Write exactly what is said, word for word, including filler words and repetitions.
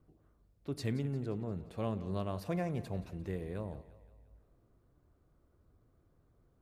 또 재밌는 점은 저랑 누나랑 성향이 정반대예요.